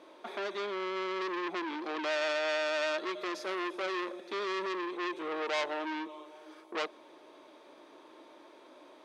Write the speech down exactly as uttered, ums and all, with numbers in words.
أحد منهم أولئك سوف يؤتيهم أجورهم